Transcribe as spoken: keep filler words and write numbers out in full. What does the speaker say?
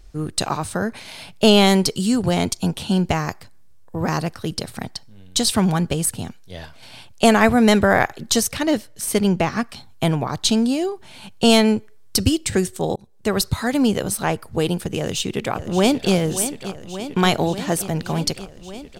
to offer, and you went and came back radically different mm. just from one base camp. Yeah. And I remember just kind of sitting back and watching you, and to be truthful, there was part of me that was like waiting for the other shoe to drop. When is when my old husband going to